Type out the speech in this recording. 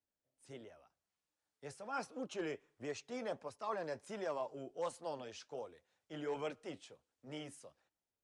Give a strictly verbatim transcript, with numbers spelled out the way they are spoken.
ciljeva. Jeste vas učili vještine postavljanja ciljeva u osnovnoj školi ili u vrtiću? Nisu.